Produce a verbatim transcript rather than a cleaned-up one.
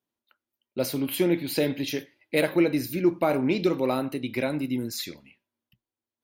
La soluzione più semplice era quella di sviluppare un idrovolante di grandi dimensioni.